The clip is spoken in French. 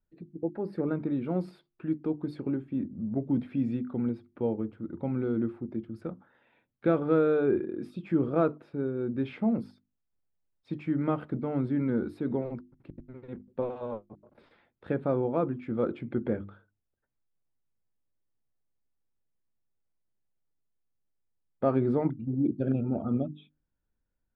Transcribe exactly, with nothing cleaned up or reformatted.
qui se repose sur l'intelligence plutôt que sur le phy- beaucoup de physique comme le sport et tout, comme le, le foot et tout ça. Car euh, si tu rates euh, des chances, si tu marques dans une seconde qui n'est pas très favorable, tu vas, tu peux perdre. Par exemple, j'ai vu dernièrement un match.